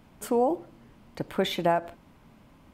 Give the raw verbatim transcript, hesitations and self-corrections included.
tool to push it up